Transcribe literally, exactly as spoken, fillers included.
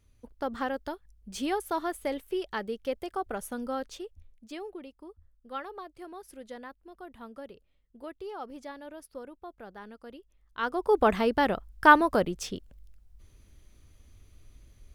ମୁକ୍ତ ଭାରତ, ଝିଅ ସହ ସେଲ୍ଫି ଆଦି କେତେକ ପ୍ରସଙ୍ଗ ଅଛି, ଯେଉଁଗୁଡ଼ିକୁ ଗଣମାଧ୍ୟମ ସୃଜନାତ୍ମକ ଢଙ୍ଗରେ ଗୋଟିଏ ଅଭିଯାନର ସ୍ୱରୂପ ପ୍ରଦାନ କରି ଆଗକୁ ବଢ଼ାଇବାର କାମ କରିଛି ।